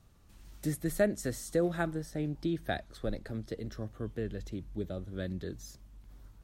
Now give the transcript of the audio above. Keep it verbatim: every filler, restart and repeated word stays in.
Does the sensor still have the same defects when it comes to interoperability with other vendors?